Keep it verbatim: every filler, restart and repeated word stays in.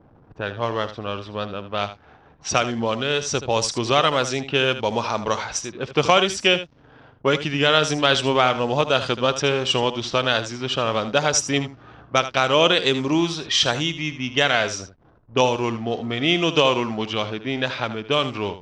کار براتون آرزومندم و صمیمانه سپاسگزارم از اینکه با ما همراه هستید. افتخاری است که با یکی دیگر از این مجموعه برنامه‌ها در خدمت شما دوستان عزیز شنونده هستیم و قرار امروز شهیدی دیگر از دارالمؤمنین و دارالمجاهدین همدان رو